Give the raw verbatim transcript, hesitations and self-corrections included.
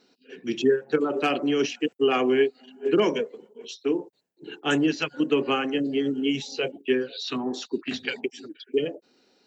gdzie te latarnie oświetlały drogę po prostu, a nie zabudowania, nie miejsca, gdzie są skupiska pielgrzymskie.